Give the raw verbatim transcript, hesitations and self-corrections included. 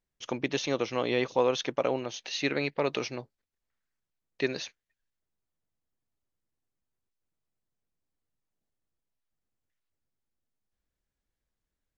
compites y otros no. Y hay jugadores que para unos te sirven y para otros no. ¿Entiendes?